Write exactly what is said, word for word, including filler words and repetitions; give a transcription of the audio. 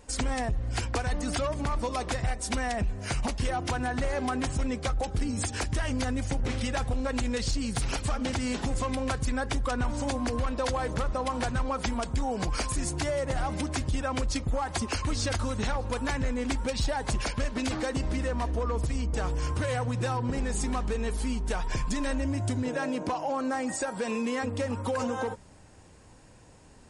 man, but I deserve Marvel like the X-Men. Okay, hapa na le manifunika ko peace. Time ya nifupikira konga nine sheets. Family kufa munga tinatuka na mfumu. Wonder why brother wanga na mwavi madumu. Siskere avutikira muchikwati. Wish I could help but nane nilipe shati. Maybe nikalipire mapolofita. Prayer without meaning si ma benefita. Dina ni mitu mirani pa oh nine seven. Ni anken konu ko